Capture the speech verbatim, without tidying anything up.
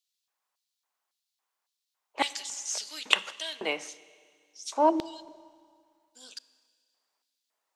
なんかすごい極端です。そういうなんか